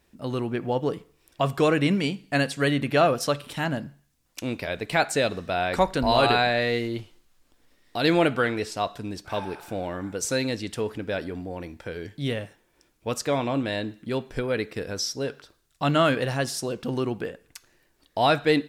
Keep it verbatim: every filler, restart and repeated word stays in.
a little bit wobbly. I've got it in me and it's ready to go. It's like a cannon. Okay, the cat's out of the bag. Cocked and loaded. I, I didn't want to bring this up in this public forum, but seeing as you're talking about your morning poo. Yeah. What's going on, man? Your poo etiquette has slipped. I know, it has slipped a little bit. I've been...